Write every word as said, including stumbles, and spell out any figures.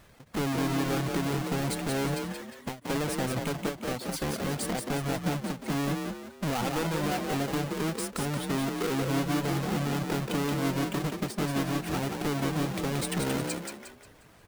will be relatively close storage, as well as selected processors and software happen quickly. Rather than that, eleven eight comes with eight G B RAM and one point two eight G B, two fifty-six G B, five twelve G B internal storage.